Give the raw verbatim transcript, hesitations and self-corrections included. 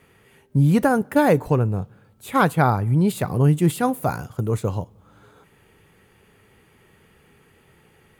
你一旦概括了呢，恰恰与你想的东西就相反，很多时候